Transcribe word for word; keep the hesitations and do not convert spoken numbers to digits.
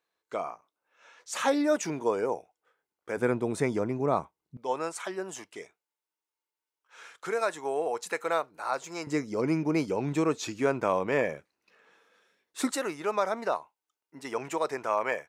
살려준 거예요. 베드른 동생 연인구나. 너는 살려줄게. 그래가지고 어찌됐거나 나중에 이제 연인군이 영조로 즉위한 다음에 실제로 이런 말 합니다. 이제 영조가 된 다음에